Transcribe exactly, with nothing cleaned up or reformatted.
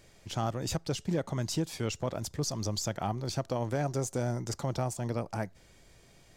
Schade. Und ich habe das Spiel ja kommentiert für Sport eins Plus am Samstagabend und ich habe da auch während des, der, des Kommentars dran gedacht, ah,